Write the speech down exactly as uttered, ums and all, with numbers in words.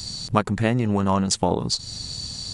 My companion went on as follows.